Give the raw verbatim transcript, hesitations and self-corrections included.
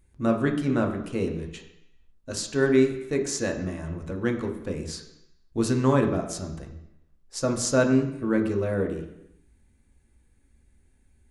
Mavriky Mavrikyevich, a sturdy, thick-set man with a wrinkled face, was annoyed about something, some sudden irregularity.